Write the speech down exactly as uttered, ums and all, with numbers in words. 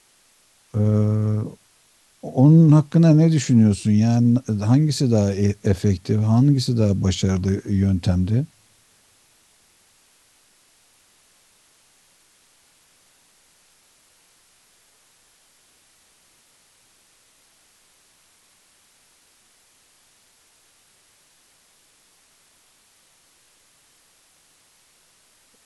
Ee, Onun hakkında ne düşünüyorsun? Yani hangisi daha e- efektif, hangisi daha başarılı yöntemdi?